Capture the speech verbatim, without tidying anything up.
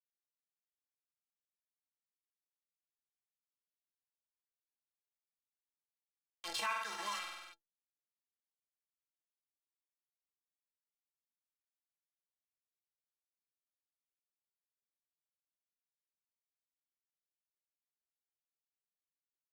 In chapter one,